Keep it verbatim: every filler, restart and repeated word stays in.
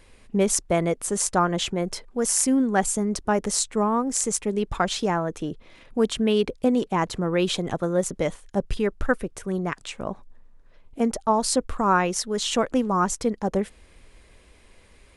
Miss Bennet's astonishment was soon lessened by the strong sisterly partiality which made any admiration of Elizabeth appear perfectly natural, and all surprise was shortly lost in other